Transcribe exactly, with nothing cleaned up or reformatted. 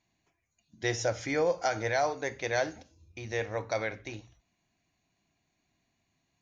Desafió a Guerau de Queralt y de Rocabertí.